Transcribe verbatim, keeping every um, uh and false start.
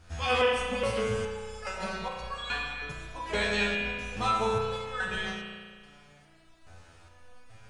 Okay then, my book.